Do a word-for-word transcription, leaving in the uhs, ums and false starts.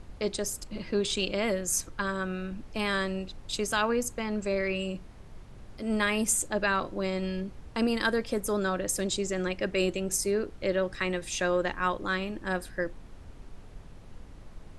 it just who she is. Um, and she's always been very nice about when, I mean, other kids will notice when she's in like a bathing suit, it'll kind of show the outline of her